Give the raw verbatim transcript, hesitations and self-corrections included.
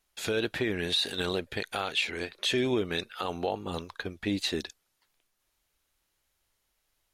Third appearance in Olympic archery, two women and one man competed.